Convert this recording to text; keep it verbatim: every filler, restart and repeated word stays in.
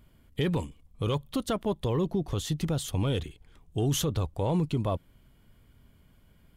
एवं रक्तचाप तलकू खसीथिबा समयरे औषध कम किंबा